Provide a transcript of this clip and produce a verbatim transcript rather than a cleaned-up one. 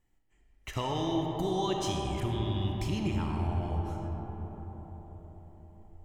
抽锅几中啼鸟。